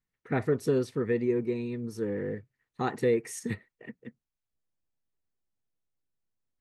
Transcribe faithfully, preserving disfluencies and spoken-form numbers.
preferences for video games or hot takes?